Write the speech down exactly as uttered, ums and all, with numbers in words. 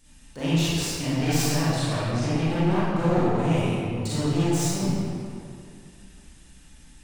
anxious and dissatisfied, and he would not go away until he had sinned.